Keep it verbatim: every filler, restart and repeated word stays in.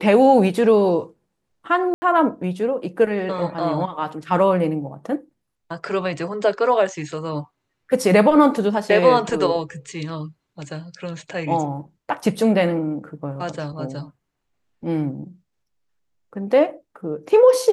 배우 위주로, 한 사람 위주로 이끌어 어, 가는 어. 영화가 좀 잘 어울리는 것 같은? 아, 그러면 이제 혼자 끌어갈 수 있어서. 그치, 레버넌트도 사실 레버넌트도, 그, 어, 그치, 어, 맞아. 그런 스타일이지. 어, 딱 집중되는 맞아, 그거여가지고. 맞아. 음. 근데 그 티모시